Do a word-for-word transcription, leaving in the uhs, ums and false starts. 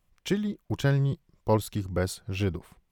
czyli uczelni polskich bez Żydów.